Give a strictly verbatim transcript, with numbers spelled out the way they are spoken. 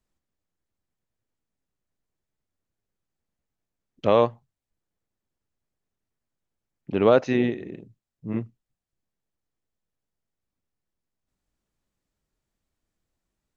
اه. دلوقتي. مم.